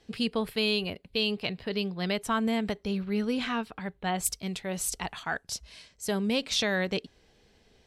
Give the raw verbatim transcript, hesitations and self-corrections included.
people think, think and putting limits on them, but they really have our best interest at heart. So make sure that